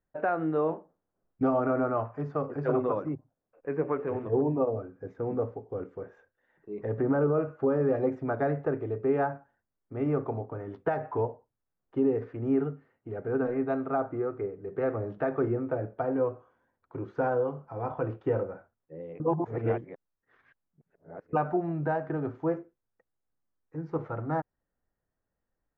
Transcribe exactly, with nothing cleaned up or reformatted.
Tratando No, no, no, no, eso, el eso no segundo fue gol. así. Ese fue el El segundo gol. segundo gol, el segundo fu- gol fue ese. Sí. El primer gol fue de Alexis McAllister que le pega medio como con el taco, quiere definir y la pelota viene tan rápido que le pega con el taco y entra al palo cruzado abajo a la izquierda. Eh, No, el que- clásica, clásica. la punta creo que fue Enzo Fernández.